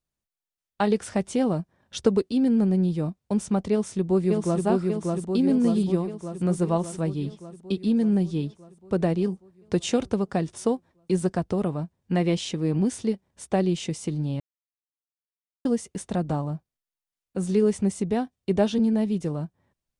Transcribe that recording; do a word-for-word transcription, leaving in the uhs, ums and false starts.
Алекс хотела, чтобы именно на нее он смотрел с любовью в глазах, именно ее называл своей, и именно ей подарил то чертово кольцо, из-за которого навязчивые мысли стали еще сильнее. И страдала. Злилась на себя и даже ненавидела,